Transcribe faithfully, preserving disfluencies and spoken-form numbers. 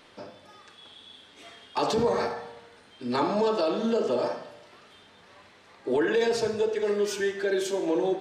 ಅಥವಾ ನಮ್ಮದಲ್ಲದ ಒಳ್ಳೆಯ ಸಂಗತಿಗಳನ್ನು ಸ್ವೀಕರಿಸುವ ಮನೋ